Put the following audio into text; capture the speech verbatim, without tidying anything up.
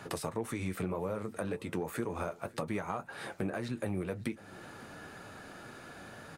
تصرفه في الموارد التي توفرها الطبيعة من أجل أن يلبي